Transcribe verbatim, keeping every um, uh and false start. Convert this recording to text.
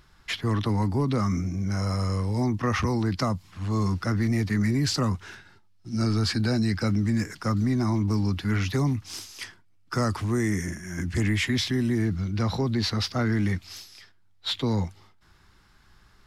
четвёртого года он прошел этап в кабинете министров. На заседании Кабмина он был утвержден. Как вы перечислили, доходы составили сто